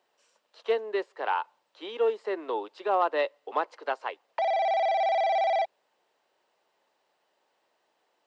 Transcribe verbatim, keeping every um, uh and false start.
危険ですから黄色い線の内側でお待ちください。